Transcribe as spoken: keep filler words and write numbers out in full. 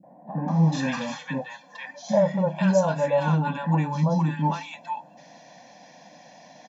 indipendente. Casa fidata dell'Amore Uigurio del marito